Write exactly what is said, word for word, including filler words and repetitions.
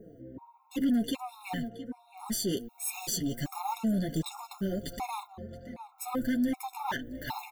日々の気分やもし生死に関わるような出来事が起きたら、その考え方は変える